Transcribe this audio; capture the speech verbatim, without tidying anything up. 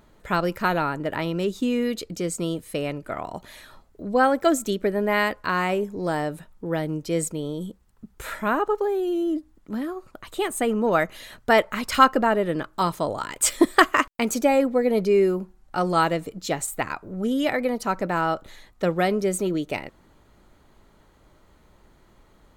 probably caught on that I am a huge Disney fangirl. Well, it goes deeper than that. I love Run Disney. Probably, well, I can't say more, but I talk about it an awful lot. And today we're going to do a lot of just that. We are going to talk about the Run Disney weekend.